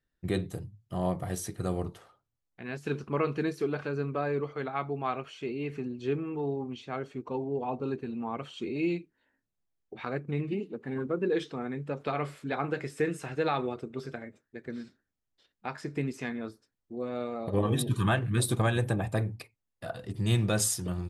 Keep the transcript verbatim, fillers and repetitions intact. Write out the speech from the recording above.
جدا، اه بحس كده برضو. يعني الناس اللي بتتمرن تنس يقول لك لازم بقى يروحوا يلعبوا معرفش ايه في الجيم، ومش عارف يقووا عضلة المعرفش ايه وحاجات من دي. لكن البادل قشطة، يعني انت بتعرف اللي عندك السنس هتلعب وهتتبسط عادي. لكن عكس التنس يعني قصدي و... هو ميزته و... كمان، ميزته كمان اللي انت محتاج اتنين بس من